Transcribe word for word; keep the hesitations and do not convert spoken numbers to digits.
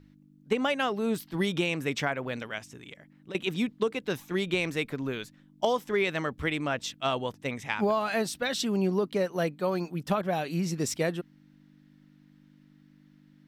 they might not lose three games they try to win the rest of the year. Like, if you look at the three games they could lose, all three of them are pretty much, uh, well, things happen. Well, especially when you look at, like, going, we talked about how easy the schedule